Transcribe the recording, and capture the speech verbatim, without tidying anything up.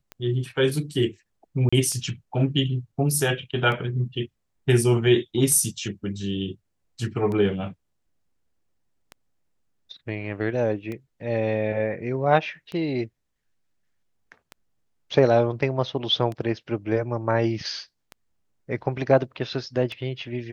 E a gente faz o quê com esse tipo? Como que, como você acha que dá pra gente resolver esse tipo de, de problema? Sim, é verdade. É, eu acho que, sei lá, eu não tenho uma solução para esse problema, mas é complicado porque a sociedade que a gente vive